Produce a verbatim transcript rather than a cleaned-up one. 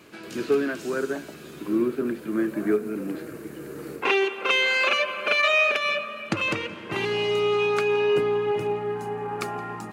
Yo soy una cuerda, Gurú es un instrumento y Dios es el músico.